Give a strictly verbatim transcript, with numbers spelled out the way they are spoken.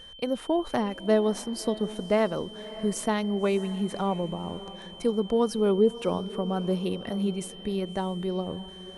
In the fourth act there was some sort of a devil who sang waving his arm about, till the boards were withdrawn from under him and he disappeared down below.